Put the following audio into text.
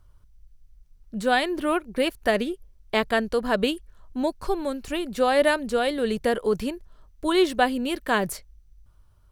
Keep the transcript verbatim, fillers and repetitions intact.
জয়েন্দ্রর গ্রেফতারি একান্তভাবেই মুখ্যমন্ত্রী জয়রাম জয়ললিতার অধীন পুলিশ বাহিনীর কাজ।